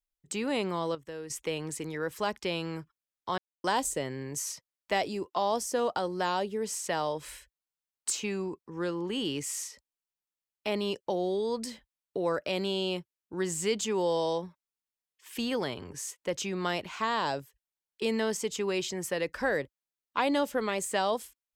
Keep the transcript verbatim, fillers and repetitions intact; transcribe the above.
doing all of those things and you're reflecting on lessons, that you also allow yourself to release any old or any residual feelings that you might have in those situations that occurred. I know for myself,